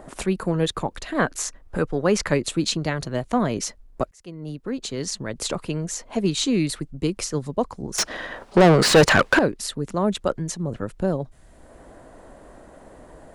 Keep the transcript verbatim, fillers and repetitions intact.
three-cornered cocked hats, purple waistcoats reaching down to their thighs, buckskin knee breeches, red stockings, heavy shoes with big silver buckles, long shirt-out coats with large buttons and mother-of-pearl.